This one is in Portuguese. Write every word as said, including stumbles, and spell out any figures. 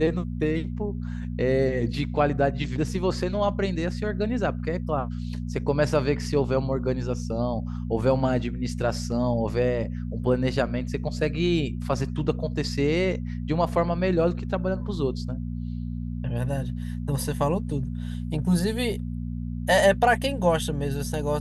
no tempo é, de qualidade de vida se você não aprender a se organizar, porque é claro, você começa a ver que se houver uma organização, houver uma administração, houver um planejamento, você consegue fazer tudo acontecer de uma forma melhor do que trabalhando para os outros, né? É verdade. Então você falou tudo. Inclusive, é, é para quem gosta mesmo esse negócio